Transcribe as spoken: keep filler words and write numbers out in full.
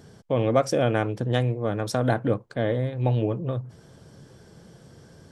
Còn các bác sẽ là làm thật nhanh và làm sao đạt được cái mong muốn thôi.